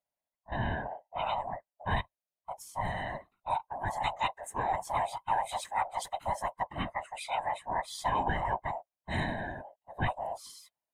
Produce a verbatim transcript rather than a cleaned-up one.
It's, uh, it wasn't a good performance. I was, I was just worried just because, like, the Packers receivers were so wide open. The Vikings